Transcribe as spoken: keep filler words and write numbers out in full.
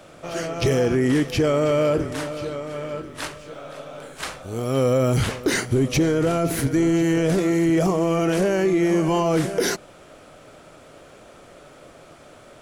گریه کرد تو که رفتی یاره وای